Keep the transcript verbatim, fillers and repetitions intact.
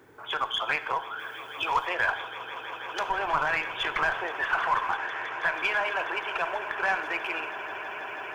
Son obsoletos y goteras. No podemos dar inicio a clases de esa forma. También hay una crítica muy grande que